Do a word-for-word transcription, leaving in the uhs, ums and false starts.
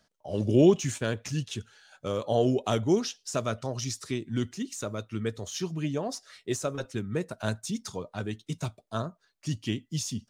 En gros, tu fais un clic euh, en haut à gauche, ça va t'enregistrer le clic, ça va te le mettre en surbrillance et ça va te le mettre un titre avec étape un, cliquez ici.